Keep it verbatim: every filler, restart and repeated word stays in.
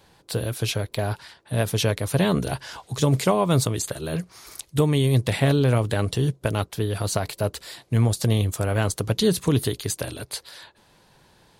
att försöka, försöka förändra. Och de kraven som vi ställer, de är ju inte heller av den typen att vi har sagt att nu måste ni införa Vänsterpartiets politik istället.